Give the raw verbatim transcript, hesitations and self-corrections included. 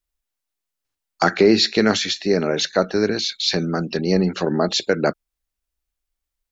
Aquells que no assistien a les càtedres se'n mantenien informats per la premsa.